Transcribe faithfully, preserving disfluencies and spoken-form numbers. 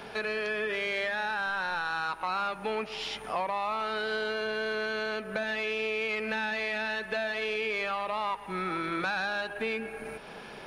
الرياح بشرا بين يدي رحمتك